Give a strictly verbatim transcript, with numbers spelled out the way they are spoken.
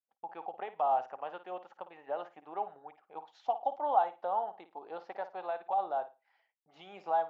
porque eu comprei básica, mas eu tenho outras camisas delas que duram muito. Eu só compro lá, então, tipo, eu sei que as coisas lá é de qualidade. Jeans lá